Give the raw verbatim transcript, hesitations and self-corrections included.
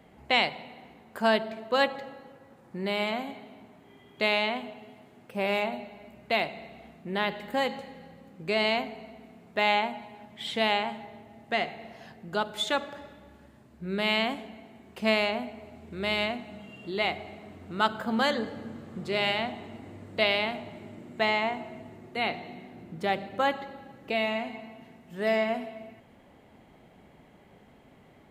ट खटपट ने टे खे टे नटखट गे पे शे पे गपशप मैं खे मैं ले मखमल जे टे पे ते झटपट के रे